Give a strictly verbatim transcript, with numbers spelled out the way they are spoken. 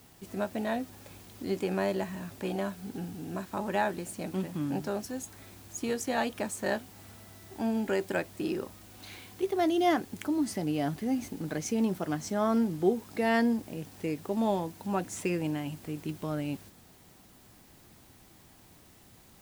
El sistema penal, el tema de las penas más favorables siempre. Uh-huh. Entonces, sí o sí hay que hacer un retroactivo. De esta manera, ¿cómo sería? ¿Ustedes reciben información, buscan, este, cómo, cómo acceden a este tipo de